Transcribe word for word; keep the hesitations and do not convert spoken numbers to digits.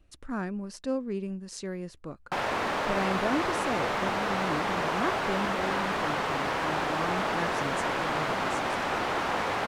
Prime was still reading the serious book, but I am going to say that he had not been very informed in the long absence of the evidences.